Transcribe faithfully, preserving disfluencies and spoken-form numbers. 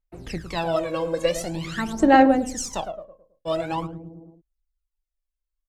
could go on and on with this, and you have to know when to stop on and on.